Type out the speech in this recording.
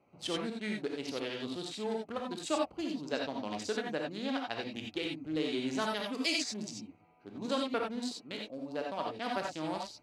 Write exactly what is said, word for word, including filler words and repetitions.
Sur YouTube et sur les réseaux sociaux, plein de surprises vous attendent dans les semaines à venir avec des gameplays et des interviews exclusives. Je ne vous en dis pas plus, mais on vous attend avec impatience.